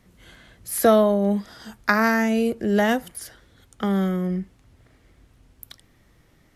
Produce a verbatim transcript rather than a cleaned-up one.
So I left um